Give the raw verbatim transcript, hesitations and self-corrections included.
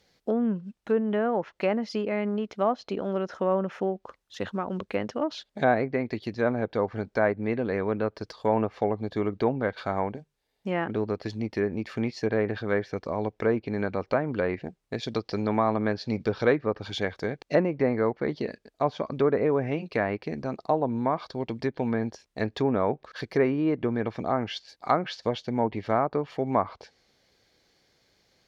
onkunde of kennis die er niet was, die onder het gewone volk zeg maar onbekend was? Ja, ik denk dat je het wel hebt over een tijd middeleeuwen, dat het gewone volk natuurlijk dom werd gehouden. Ja. Ik bedoel, dat is niet, uh, niet voor niets de reden geweest dat alle preken in het Latijn bleven. Hè, zodat de normale mensen niet begreep wat er gezegd werd. En ik denk ook, weet je, als we door de eeuwen heen kijken, dan alle macht wordt op dit moment, en toen ook, gecreëerd door middel van angst. Angst was de motivator voor macht.